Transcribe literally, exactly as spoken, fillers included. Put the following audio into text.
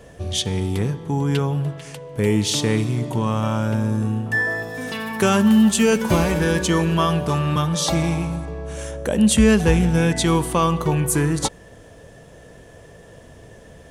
谁也不用被谁管。感觉快乐就忙东忙西，感觉累了就放空自己。